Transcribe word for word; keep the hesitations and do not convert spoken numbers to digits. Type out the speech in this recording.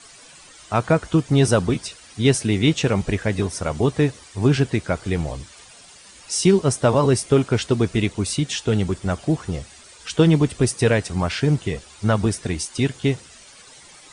А как тут не забыть, если вечером приходил с работы, выжатый как лимон? Сил оставалось только, чтобы перекусить что-нибудь на кухне, что-нибудь постирать в машинке, на быстрой стирке.